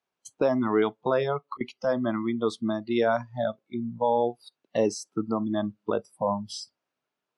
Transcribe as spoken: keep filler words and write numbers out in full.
Stan RealPlayer, QuickTime and Windows Media have evolved as the dominant platforms.